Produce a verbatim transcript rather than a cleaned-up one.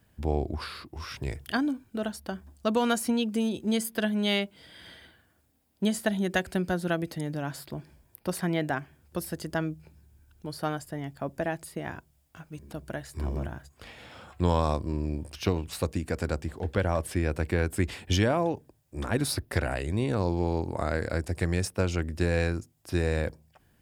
Bo už, už nie. Áno, dorastá. Lebo ona si nikdy nestrhne, nestrhne tak ten pazúr, aby to nedorastlo. To sa nedá. V podstate tam musela nastať nejaká operácia, aby to prestalo mm. rásť. No a čo sa týka teda tých operácií a také veci, žiaľ, nájdu sa krajiny alebo aj, aj také miesta, že kde tie